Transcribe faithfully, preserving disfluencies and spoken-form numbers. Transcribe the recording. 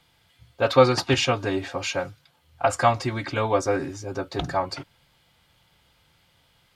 That was a special day for Sean, as County Wicklow was his adopted county.